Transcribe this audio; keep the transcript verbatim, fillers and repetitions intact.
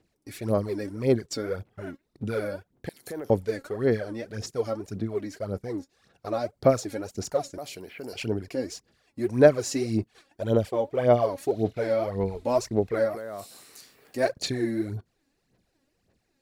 if you know what I mean, they've made it to the pinnacle of their career, and yet they're still having to do all these kind of things. And I personally think that's disgusting. It shouldn't, it shouldn't, it shouldn't be the case. You'd never see an N F L player or a football player or a basketball player get to